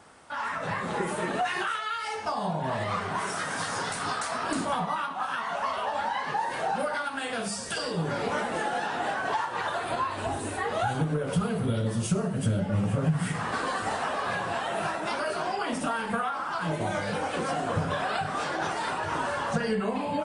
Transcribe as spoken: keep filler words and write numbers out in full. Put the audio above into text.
Eto. We're gonna make a stew. I think we have time for that. It's a shark attack, motherfucker. There's always time for a high. Is that your normal?